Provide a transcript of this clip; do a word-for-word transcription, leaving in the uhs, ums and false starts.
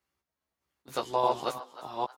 The law of